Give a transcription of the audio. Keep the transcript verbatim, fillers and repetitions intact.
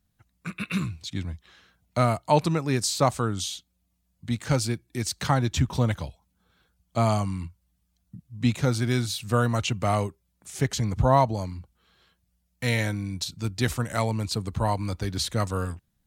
excuse me, uh, ultimately it suffers because it it's kind of too clinical, um, because it is very much about fixing the problem and the different elements of the problem that they discover